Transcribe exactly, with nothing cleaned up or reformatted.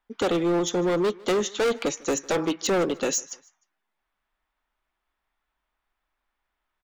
intervjuus oma mitte just väikestest ambitsioonidest.